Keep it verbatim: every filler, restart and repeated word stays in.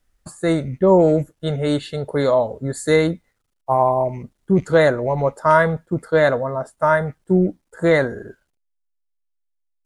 say dove in Haitian Creole. You say um, toutrelle one more time, toutrelle one last time, toutrelle.